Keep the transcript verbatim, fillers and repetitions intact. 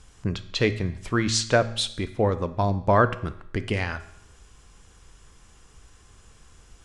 and taken three steps before the bombardment began.